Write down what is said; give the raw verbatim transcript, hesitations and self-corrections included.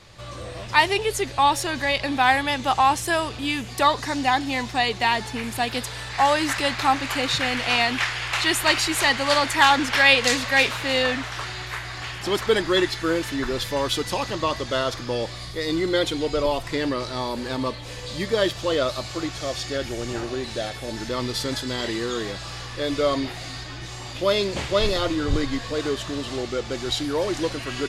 I think it's a, also a great environment, but also you don't come down here and play bad teams. Like, it's always good competition, and just like she said, the little town's great. There's great food. So it's been a great experience for you this far. So talking about the basketball, and you mentioned a little bit off camera, um, Emma, you guys play a, a pretty tough schedule in your league back home. You're down in the Cincinnati area. And um, playing playing out of your league, you play those schools a little bit bigger, so you're always looking for good